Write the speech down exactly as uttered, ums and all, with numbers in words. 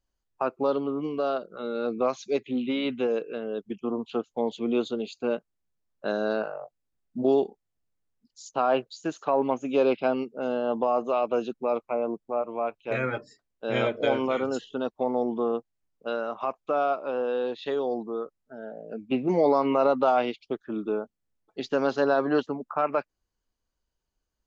haklarımızın da e, gasp edildiği de e, bir durum söz konusu, biliyorsun işte. E, Bu sahipsiz kalması gereken e, bazı adacıklar, kayalıklar varken Evet. e, Evet, evet, onların evet. üstüne konuldu. E, hatta e, şey oldu, e, bizim olanlara dahi çöküldü. İşte mesela biliyorsun bu Kardak